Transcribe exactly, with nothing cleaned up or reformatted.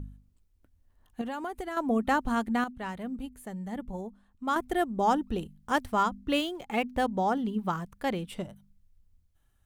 રમતના મોટાભાગના પ્રારંભિક સંદર્ભો માત્ર બોલ પ્લે અથવા પ્લેઇંગ એટ ધ બોલની વાત કરે છે.